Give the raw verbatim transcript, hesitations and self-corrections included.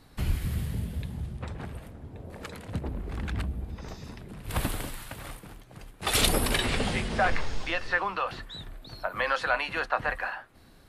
Tic-tac, diez segundos. Al menos el anillo está cerca.